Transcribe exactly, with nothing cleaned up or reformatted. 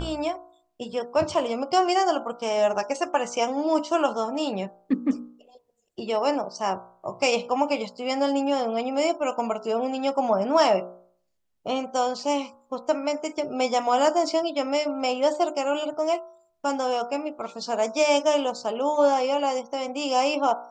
niños, y yo, cónchale, yo me quedo mirándolo porque de verdad que se parecían mucho los dos niños. Y yo, bueno, o sea, ok, es como que yo estoy viendo al niño de un año y medio, pero convertido en un niño como de nueve. Entonces, justamente ll- me llamó la atención y yo me, me iba a acercar a hablar con él cuando veo que mi profesora llega y lo saluda y hola, Dios te bendiga, hijo.